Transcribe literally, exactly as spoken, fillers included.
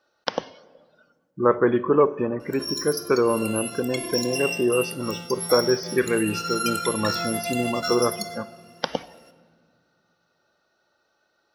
La película obtiene críticas predominantemente negativas en los portales y revistas de información cinematográfica.